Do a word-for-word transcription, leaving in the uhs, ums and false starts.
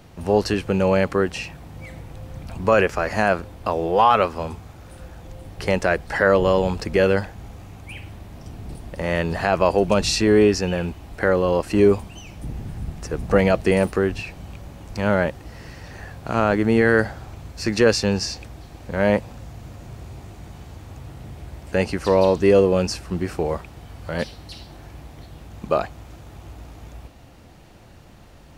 voltage but no amperage. But if I have a lot of them, can't I parallel them together and have a whole bunch of series and then parallel a few to bring up the amperage? Alright, uh, give me your suggestions. Alright, thank you for all the other ones from before. Alright, bye.